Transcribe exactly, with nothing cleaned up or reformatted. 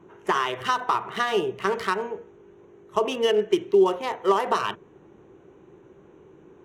จ่ายค่าปรับให้ทั้งๆเขามีเงินติดตัวแค่ร้อยบาท